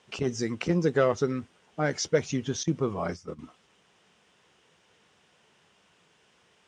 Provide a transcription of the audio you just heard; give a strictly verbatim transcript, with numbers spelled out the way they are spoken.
Kids in kindergarten, I expect you to supervise them.